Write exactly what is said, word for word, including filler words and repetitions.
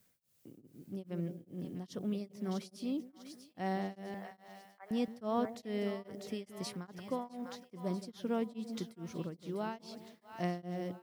nie wiem, nasze umiejętności, a nie to, czy, czy jesteś matką, czy ty będziesz rodzić, czy ty już urodziłaś,